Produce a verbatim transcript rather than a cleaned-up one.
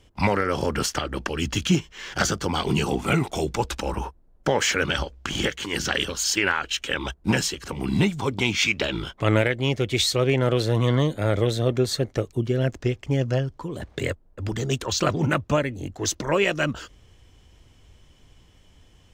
Morel ho dostal do politiky a za to má u neho veľkú podporu. Pošleme ho pěkně za jeho synáčkem. Dnes je k tomu nejvhodnější den. Pan radní totiž slaví narozeniny a rozhodl se to udělat pěkně velkolepě. Bude mít oslavu na parníku s projevem